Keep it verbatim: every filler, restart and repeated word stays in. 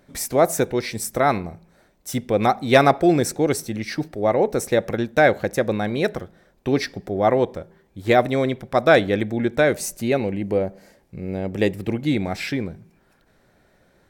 Ситуация это очень странно. Типа, на, я на полной скорости лечу в поворот, если я пролетаю хотя бы на метр точку поворота, я в него не попадаю. Я либо улетаю в стену, либо, блядь, в другие машины.